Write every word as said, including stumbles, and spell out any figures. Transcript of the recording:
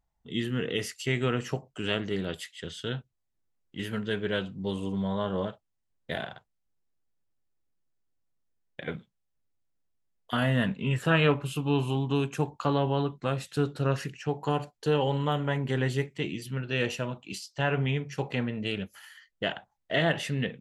İzmir eskiye göre çok güzel değil açıkçası. İzmir'de biraz bozulmalar var. Ya, e, aynen, insan yapısı bozuldu, çok kalabalıklaştı, trafik çok arttı. Ondan ben gelecekte İzmir'de yaşamak ister miyim? Çok emin değilim. Ya eğer şimdi